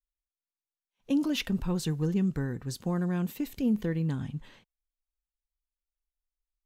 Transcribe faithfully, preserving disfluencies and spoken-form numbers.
English composer William Byrd was born around fifteen thirty-nine